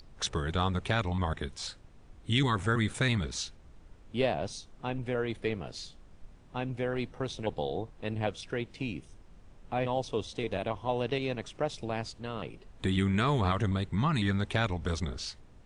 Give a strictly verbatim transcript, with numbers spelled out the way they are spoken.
expert on the cattle markets. You are very famous. Yes, I'm very famous. I'm very personable and have straight teeth. I also stayed at a Holiday Inn Express last night. Do you know how to make money in the cattle business?